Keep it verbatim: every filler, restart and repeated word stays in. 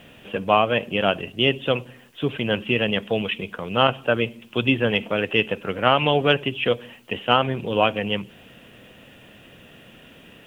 se bave i rade s djecom, sufinanciranja pomoćnika u nastavi, podizanje kvalitete programa u vrtiću te samim ulaganjem